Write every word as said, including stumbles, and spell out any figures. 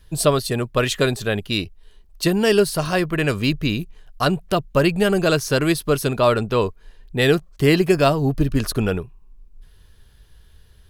సమస్యను పరిష్కరించడానికి చెన్నైలో సహాయపడిన వీపీ అంత పరిజ్ఞానం గల సర్వీస్ పర్సన్ కావడంతో నేను తేలికగా ఊపిరి పీల్చుకున్నాను.